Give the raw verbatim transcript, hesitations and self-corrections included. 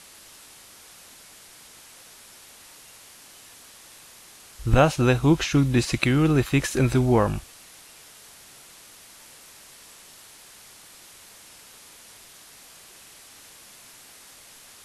Thus the hook should be securely fixed in the worm.